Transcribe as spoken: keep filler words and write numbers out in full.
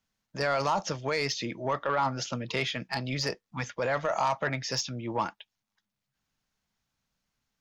There are lots of ways to work around this limitation and use it with whatever operating system you want.